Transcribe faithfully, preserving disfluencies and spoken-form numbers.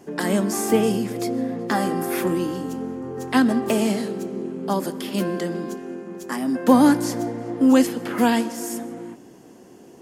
I am saved, I am free, I'm an heir of a kingdom. I am bought with a price.